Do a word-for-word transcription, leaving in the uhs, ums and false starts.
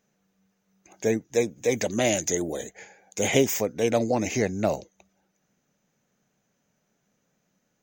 They they they demand their way. They hate for they don't want to hear no.